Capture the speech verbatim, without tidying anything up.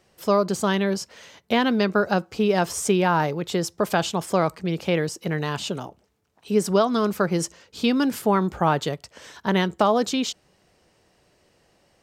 Floral Designers, and a member of P F C I, which is Professional Floral Communicators International. He is well known for his Human Form Project, an anthology